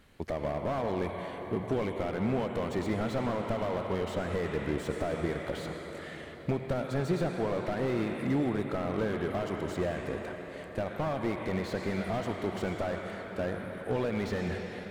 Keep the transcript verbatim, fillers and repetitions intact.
valtava valli. Puolikaaren muoto on siis ihan samalla tavalla kuin jossain Hedebyyssä tai Virkassa. Mutta sen sisäpuolelta ei juurikaan löydy asutusjäänteitä. Täällä Paavikkenissakin asutuksen tai, tai olemisen